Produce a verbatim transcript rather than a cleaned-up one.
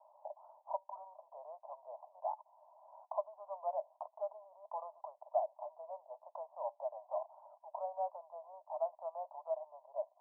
섣부른 기대를 경계했습니다. 커비 조정관은 극적인 일이 벌어지고 있지만 전쟁은 예측할 수 없다면서 우크라이나 전쟁이 전환점에 도달했는지는